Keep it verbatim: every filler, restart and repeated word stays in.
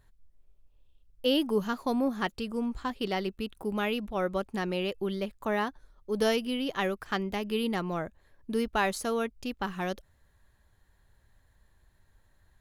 এই গুহাসমূহ হাতীগুম্ফা শিলালিপিত কুমাৰী পৰ্বত নামেৰে উল্লেখ কৰা উদয়গিৰি আৰু খাণ্ডাগিৰি নামৰ দুই পাৰ্শ্বৱৰ্তী পাহাৰত অৱস্থিত।